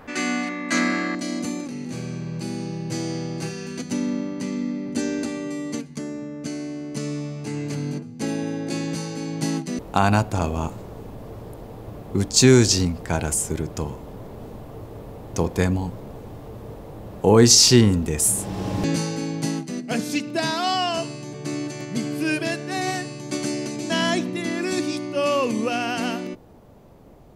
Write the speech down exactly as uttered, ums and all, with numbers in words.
あなたは宇宙人からするととてもおいしいんです。明日を見つめて泣いてる人は